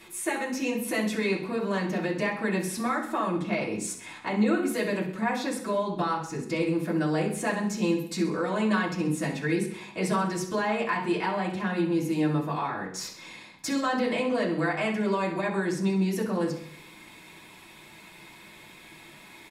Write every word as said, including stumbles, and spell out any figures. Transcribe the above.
seventeenth century equivalent of a decorative smartphone case, a new exhibit of precious gold boxes dating from the late seventeenth to early nineteenth centuries is on display at the L A County Museum of Art. To London, England, where Andrew Lloyd Webber's new musical is